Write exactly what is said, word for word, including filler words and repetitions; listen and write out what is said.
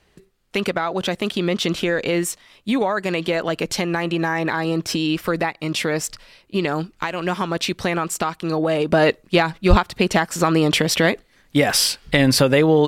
think about, which I think he mentioned here, is you are going to get like a ten ninety-nine I N T for that interest. You know, I don't know how much you plan on stocking away, but yeah, you'll have to pay taxes on the interest, right? Yes. And so they will